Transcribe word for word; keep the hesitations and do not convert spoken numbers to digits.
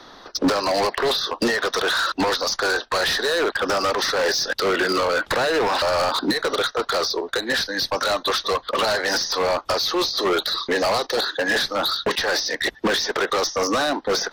данному вопросу. Некоторых, можно сказать, поощряют, когда нарушается то или иное правило, а некоторых наказывают. Конечно, несмотря на то, что равенство отсутствует, виноваты, конечно, участники. Мы все прекрасно знаем, если